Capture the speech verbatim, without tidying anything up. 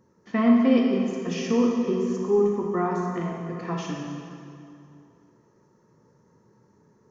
Fanfare is a short piece scored for brass and percussion.